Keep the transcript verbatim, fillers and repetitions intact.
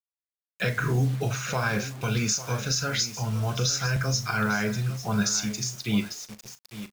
A group of five police officers on motorcycles are riding on a city street.